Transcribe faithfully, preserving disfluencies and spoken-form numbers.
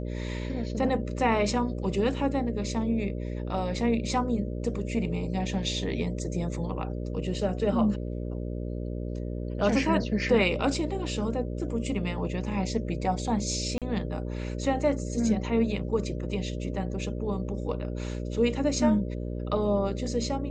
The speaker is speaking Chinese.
是的，是的。在那在相，我觉得他在那个相遇，呃，相遇相命这部剧里面应该算是颜值巅峰了吧？我觉得是他最好看。嗯，然后确他他实确实，对，而且那个时候在这部剧里面，我觉得他还是比较算新人的。虽然在此之前嗯他有演过几部电视剧，但都是不温不火的。所以他在相，嗯。呃，就是相命。